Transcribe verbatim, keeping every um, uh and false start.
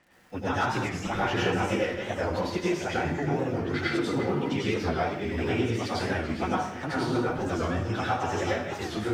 Und das ist tragische Lage, sonst ist es ein Humor und Unterstützung und die Leser in der Regel, was eine Macht, kannst du sogar zusammen, die Karte der ist zu